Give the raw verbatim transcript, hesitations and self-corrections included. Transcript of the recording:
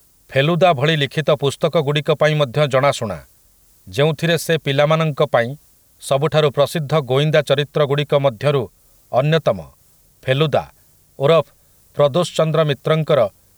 ଫେଲୁଦା ଭଳି ଲିଖିତ ପୁସ୍ତକଗୁଡ଼ିକ ପାଇଁ ମଧ୍ୟ ଜଣାଶୁଣା, ଯେଉଁଥିରେ ସେ ପିଲାମାନଙ୍କ ପାଇଁ ସବୁଠାରୁ ପ୍ରସିଦ୍ଧ ଗୋଇନ୍ଦା ଚରିତ୍ରଗୁଡ଼ିକ ମଧ୍ୟରୁ ଅନ୍ୟତମ, ଫେଲୁଦା, ଓରଫ ପ୍ରଦୋଷ ଚନ୍ଦ୍ର ମିତ୍ରଙ୍କର